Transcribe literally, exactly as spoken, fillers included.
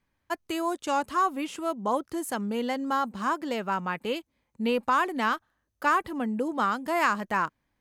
બાદ તેઓ ચોથા વિશ્વ બૌદ્ધ સંમેલનમાં ભાગ લેવા માટે નેપાળના કાઠમંડુમાં ગયા હતા.